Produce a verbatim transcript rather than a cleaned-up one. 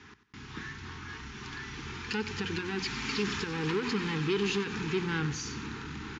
Как торговать криптовалютой на бирже Binance?